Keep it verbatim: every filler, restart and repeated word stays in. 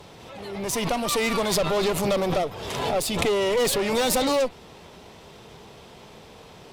Necesitamos seguir con ese apoyo, es fundamental. Así que eso, y un gran saludo.